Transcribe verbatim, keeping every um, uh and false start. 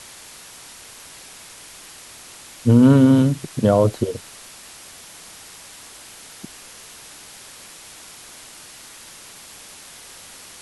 嗯，了解。